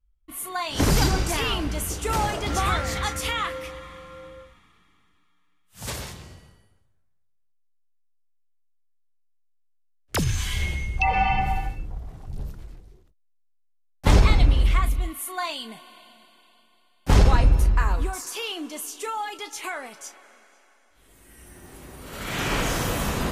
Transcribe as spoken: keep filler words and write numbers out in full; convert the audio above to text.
Slain. Your team destroyed a launch attack. An enemy has been slain. Wiped out. Your team destroyed a turret.